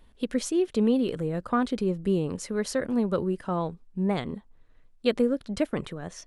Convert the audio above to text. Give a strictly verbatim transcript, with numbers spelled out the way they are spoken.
He perceived immediately a quantity of beings who were certainly what we call men, yet they looked different to us.